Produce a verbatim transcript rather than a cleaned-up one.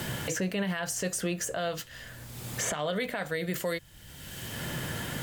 Basically going to have six weeks of solid recovery before you